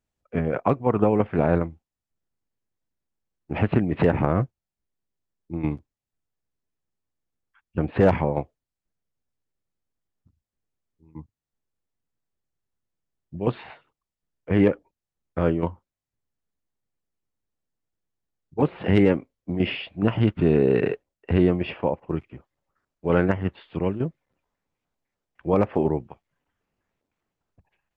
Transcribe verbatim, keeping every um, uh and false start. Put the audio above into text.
آه، اكبر دولة في العالم من حيث المساحة، ها؟ امم كمساحة، اه. مم. بص، هي، ايوه، بص هي مش ناحية، آه، هي مش في افريقيا، ولا ناحية استراليا، ولا في اوروبا.